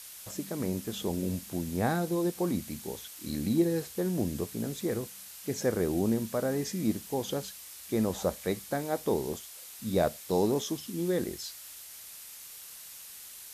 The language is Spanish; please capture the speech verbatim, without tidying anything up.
Básicamente son un puñado de políticos y líderes del mundo financiero que se reúnen para decidir cosas que nos afectan a todos y a todos sus niveles.